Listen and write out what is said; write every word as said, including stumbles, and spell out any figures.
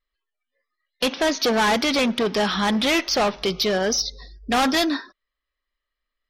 It was divided into the hundreds of Tijus, northern